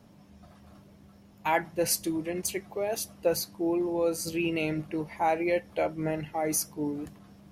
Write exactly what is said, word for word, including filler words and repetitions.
At the students' request, the school was renamed to Harriet Tubman High School.